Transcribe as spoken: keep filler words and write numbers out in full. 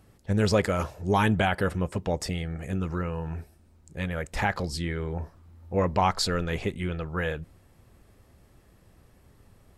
and there's like a linebacker from a football team in the room, and he like tackles you, or a boxer and they hit you in the rib.